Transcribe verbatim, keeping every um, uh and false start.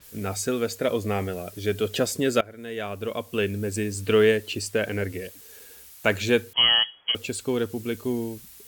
na Silvestra oznámila, že dočasně zahrne jádro a plyn mezi zdroje čisté energie. Takže pro Českou republiku